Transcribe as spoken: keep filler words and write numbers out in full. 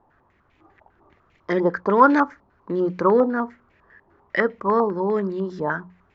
электронов, нейтронов, Аполлония.